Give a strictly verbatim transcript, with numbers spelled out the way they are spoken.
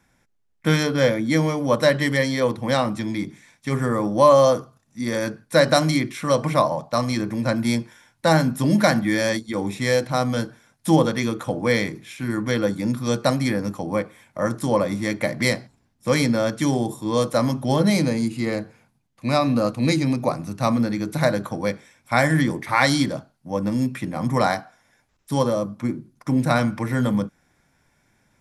对对对，因为我在这边也有同样的经历，就是我也在当地吃了不少当地的中餐厅，但总感觉有些他们做的这个口味是为了迎合当地人的口味而做了一些改变，所以呢，就和咱们国内的一些同样的同类型的馆子，他们的这个菜的口味还是有差异的，我能品尝出来，做的不中餐不是那么。